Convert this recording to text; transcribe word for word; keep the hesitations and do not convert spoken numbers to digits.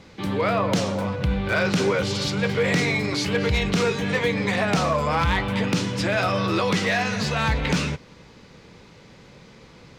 Well, as we're slipping, slipping into a living hell, I can tell, oh yes, I can